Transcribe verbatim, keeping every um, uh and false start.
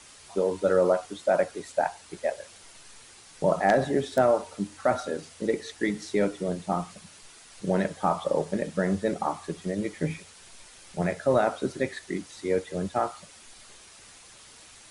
molecules that are electrostatically stacked together. Well, as your cell compresses, it excretes C O two and toxins. When it pops open, it brings in oxygen and nutrition. When it collapses, it excretes C O two and toxins.